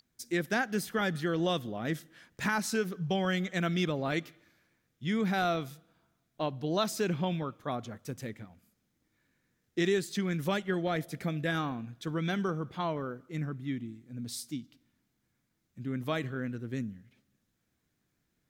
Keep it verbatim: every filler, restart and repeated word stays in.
If that describes your love life, passive, boring, and amoeba-like, you have a blessed homework project to take home. It is to invite your wife to come down, to remember her power in her beauty and the mystique, and to invite her into the vineyard.